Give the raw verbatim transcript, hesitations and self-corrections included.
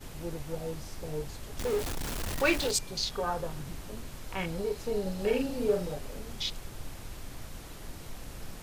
would have raised those to two. We just describe our and it's in the medium range